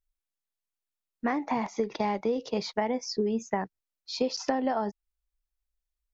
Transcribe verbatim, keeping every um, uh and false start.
من تحصیل کرده کشور سوئیسم. شش ساله آزمایش کردم.